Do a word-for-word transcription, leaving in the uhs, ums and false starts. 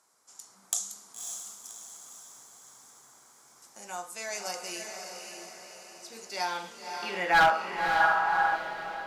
And then I'll very lightly smooth it down, even it out.